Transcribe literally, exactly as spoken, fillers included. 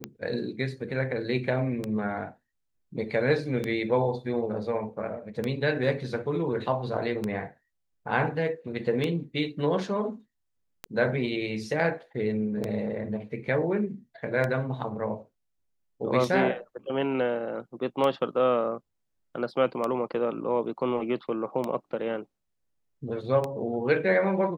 الجسم كده كان ليه كام آه، ميكانيزم بيبوظ بيهم العظام، ففيتامين د بيركز ده كله ويحافظ عليهم يعني. عندك فيتامين بي اتناشر، ده بيساعد في إن آه، إنك تكون خلايا دم حمراء، هو بي وبيساعد. فيتامين آه، بي اتناشر ده، انا سمعت معلومة كده اللي هو بيكون موجود في اللحوم اكتر يعني. بالظبط، وغير كده كمان برضه